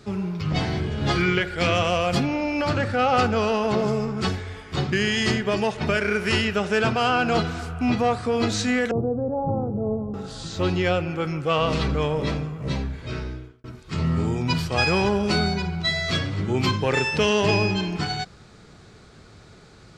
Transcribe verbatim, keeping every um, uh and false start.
Lejano, lejano, íbamos perdidos de la mano bajo un cielo de verano, soñando en vano. Un farol, un portón